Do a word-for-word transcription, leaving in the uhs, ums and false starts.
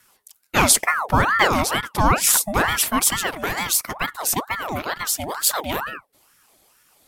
Es compon de desertors de les forces armades que participen en la Guerra Civil Siriana.